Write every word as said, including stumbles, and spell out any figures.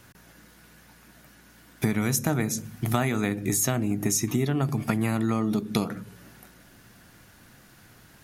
Pero esta vez Violet y Sunny decidieron acompañarlo al doctor.